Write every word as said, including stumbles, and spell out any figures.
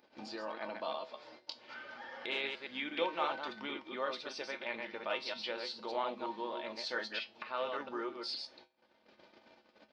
zero and above. If you don't know how to root your specific Android device, just go on Google and search how to root